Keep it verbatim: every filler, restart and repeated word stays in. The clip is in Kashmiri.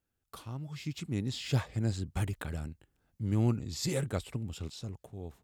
خاموشی چھ میٲنس شاہ ہینس بٕڈِ کڑان ، میون زیر گژھنُك مسلسل خوف ۔